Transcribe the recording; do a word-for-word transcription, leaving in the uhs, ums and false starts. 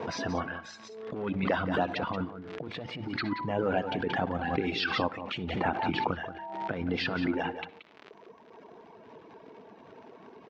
آسمان است. قول می‌دهم در جهان قدرتی وجود ندارد که بتواند عشق را به کینه تبدیل کند و این نشان می‌دهد